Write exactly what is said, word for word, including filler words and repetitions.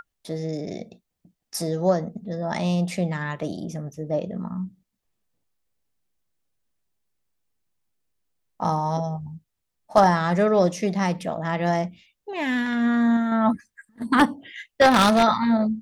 就是质问，就是说，哎，去哪里什么之类的吗？哦，会啊，就如果去太久，它就会喵，就好像说，嗯，